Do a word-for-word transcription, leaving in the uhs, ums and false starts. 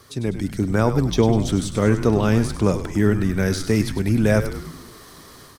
Because Melvin Jones, who started the Lions Club here in the United States, when he left,